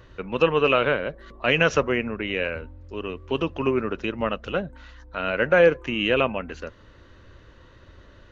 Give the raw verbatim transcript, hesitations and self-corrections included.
முதல் முதலாக ஐநா சபையினுடைய ஒரு பொதுக்குழுவினுடைய தீர்மானத்துல ரெண்டாயிரத்தி ஏழாம் ஆண்டு சார்